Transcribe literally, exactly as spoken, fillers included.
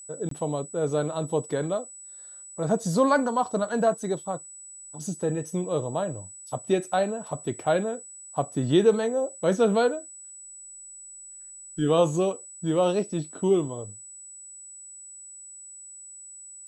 Informat äh, seine Antwort geändert. Und das hat sie so lange gemacht und am Ende hat sie gefragt, was ist denn jetzt nun eure Meinung? Habt ihr jetzt eine? Habt ihr keine? Habt ihr jede Menge? Weißt du, was ich meine? Die war so, die war richtig cool, Mann.